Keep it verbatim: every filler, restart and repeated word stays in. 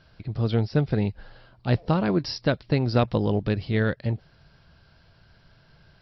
Composer and Symphony, I thought I would step things up a little bit here and